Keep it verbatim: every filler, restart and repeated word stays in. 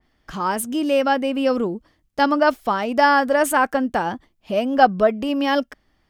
ಖಾಸಗಿ ಲೇವಾದೇವಿಯವ್ರು ತಮಗ ಫಾಯಿದಾ ಆದ್ರ ಸಾಕಂತ ಹೆಂಗ ಬಡ್ಡಿ ಮ್ಯಾಲ್